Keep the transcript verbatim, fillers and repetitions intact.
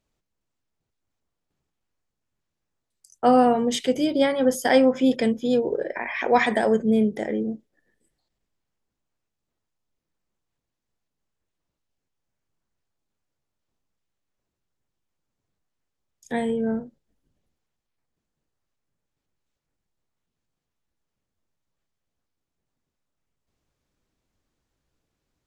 اه مش كتير يعني، بس ايوه في كان في واحدة او اتنين تقريبا. ايوه.